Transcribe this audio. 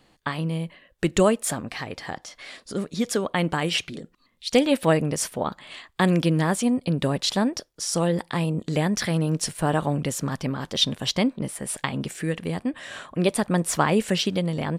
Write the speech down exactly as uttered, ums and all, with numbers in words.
eine Bedeutsamkeit hat. So, hierzu ein Beispiel. Stell dir Folgendes vor. An Gymnasien in Deutschland soll ein Lerntraining zur Förderung des mathematischen Verständnisses eingeführt werden. Und jetzt hat man zwei verschiedene Lern-